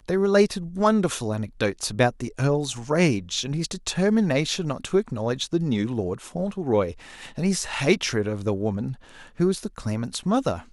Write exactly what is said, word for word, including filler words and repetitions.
They related wonderful anecdotes about the Earl's rage and his determination not to acknowledge the new Lord Fauntleroy, and his hatred of the woman who was the claimant's mother.